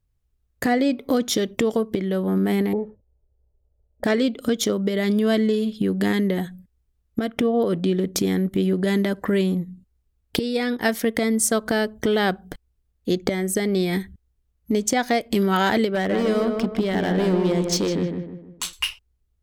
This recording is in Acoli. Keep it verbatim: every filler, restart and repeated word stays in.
Khalid Aucho tuko pi lobo mene. Khalid Aucho obedo anywali Uganda ma tuko odilo tyen pi Uganda Cranes ki Young African Soccer Club i Tanzania ni cake i mwaka alip aryo ki pyera aryo wiye acel.